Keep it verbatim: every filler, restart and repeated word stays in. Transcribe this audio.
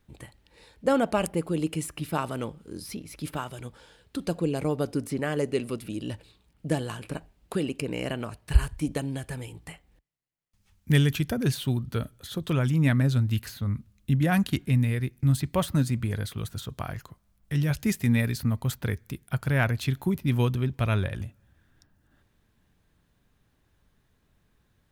Da una parte quelli che schifavano, sì, schifavano, tutta quella roba dozzinale del vaudeville, dall'altra quelli che ne erano attratti dannatamente. Nelle città del sud, sotto la linea Mason-Dixon, i bianchi e i neri non si possono esibire sullo stesso palco e gli artisti neri sono costretti a creare circuiti di vaudeville paralleli.